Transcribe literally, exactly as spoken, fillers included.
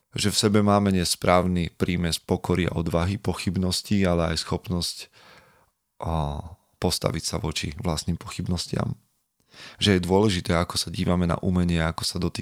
že v sebe máme nesprávny prímes pokory a odvahy, pochybností, ale aj schopnosť postaviť sa voči vlastným pochybnostiam. Že je dôležité, ako sa dívame na umenie, ako sa dotýkame